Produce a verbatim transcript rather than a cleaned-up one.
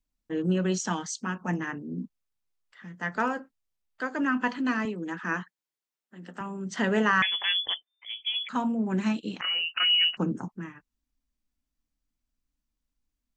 หรือมี resource มากกว่านั้นค่ะแต่ก็ก็กำลังพัฒนาอยู่นะคะมันก็ต้องใช้เวลาข้อมูลให้ เอ ไอ ผลออกมา